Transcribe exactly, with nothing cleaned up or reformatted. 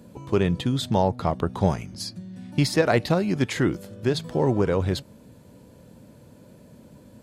put in two small copper coins. He said, "I tell you the truth, this poor widow has